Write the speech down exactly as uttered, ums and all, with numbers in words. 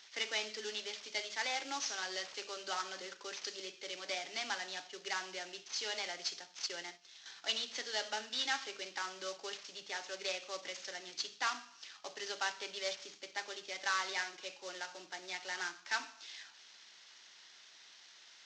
Frequento l'Università di Salerno, sono al secondo anno del corso di lettere moderne, ma la mia più grande ambizione è la recitazione. Ho iniziato da bambina frequentando corsi di teatro greco presso la mia città, ho preso parte a diversi spettacoli teatrali anche con la compagnia Clanacca.